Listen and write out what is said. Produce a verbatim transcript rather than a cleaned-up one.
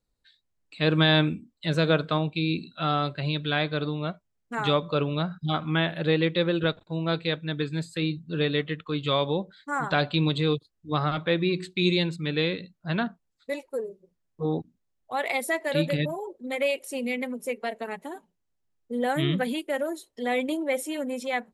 खैर मैं ऐसा करता हूँ कि अ, कहीं अप्लाई कर दूंगा, हाँ जॉब करूंगा। हाँ, मैं रिलेटेबल रखूंगा कि अपने बिजनेस से ही रिलेटेड कोई जॉब हो, हाँ ताकि मुझे उस वहाँ पे भी एक्सपीरियंस मिले, है ना। बिल्कुल। तो और ऐसा करो, ठीक है। देखो मेरे एक सीनियर ने मुझसे एक बार कहा था, लर्न हम्म। वही करो, लर्निंग वैसी होनी चाहिए